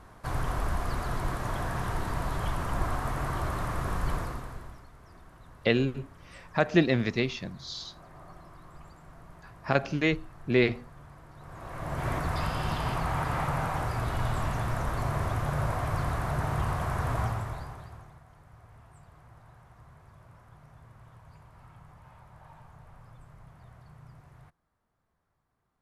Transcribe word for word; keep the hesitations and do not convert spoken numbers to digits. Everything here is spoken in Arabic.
ال هات لي الانفيتيشنز، هات لي ليه